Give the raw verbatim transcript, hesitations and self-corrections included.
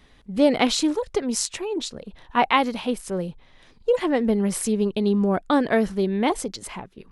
Then, as she looked at me strangely, I added hastily, "You haven't been receiving any more unearthly messages, have you?"